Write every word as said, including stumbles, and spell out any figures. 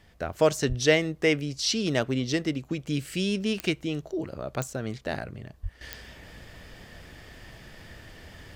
forse gente vicina, quindi gente di cui ti fidi che ti incula, passami il termine.